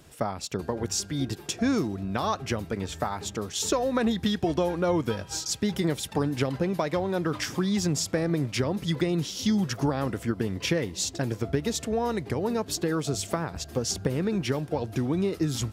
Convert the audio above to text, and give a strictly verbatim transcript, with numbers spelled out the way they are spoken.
faster, but with speed two, not jumping is faster. So many people don't know this. Speaking of sprint jumping, by going under trees and spamming jump, you gain huge ground if you're being chased. And the biggest one, going upstairs is fast, but spamming jump while doing it is